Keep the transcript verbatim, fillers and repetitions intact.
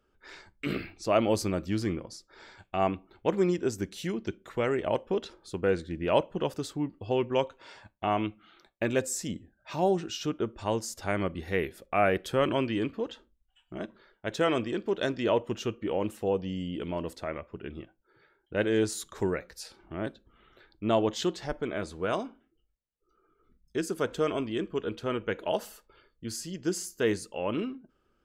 So I'm also not using those. Um, what we need is the queue, the query output. So basically the output of this whole, whole block. Um, and let's see, how should a pulse timer behave? I turn on the input, right? I turn on the input and the output should be on for the amount of time I put in here. That is correct, right? Now what should happen as well is if I turn on the input and turn it back off, you see this stays on